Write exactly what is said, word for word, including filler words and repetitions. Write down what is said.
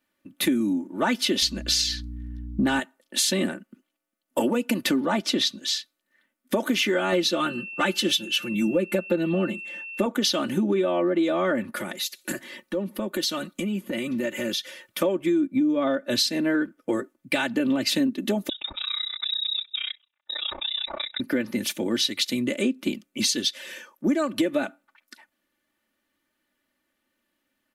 to righteousness, not sin. Awaken to righteousness. Focus your eyes on righteousness when you wake up in the morning. Focus on who we already are in Christ. Don't focus on anything that has told you you are a sinner or God doesn't like sin. Don't. Corinthians four, sixteen to eighteen. He says, we don't give up.